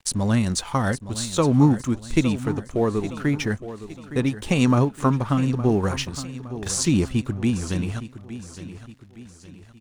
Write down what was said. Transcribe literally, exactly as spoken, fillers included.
Smaland's heart was so moved with pity for the poor little creature that he came out from behind the bulrushes to see if he could be of any help.